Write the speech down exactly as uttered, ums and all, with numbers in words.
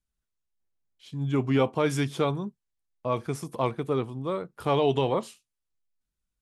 Şimdi diyor bu yapay zekanın arkası arka tarafında kara oda var.